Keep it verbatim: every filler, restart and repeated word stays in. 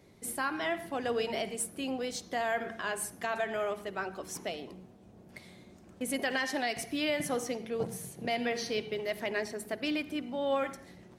Summer following a distinguished term as Governor of the Bank of Spain. His international experience also includes membership in the Financial Stability Board,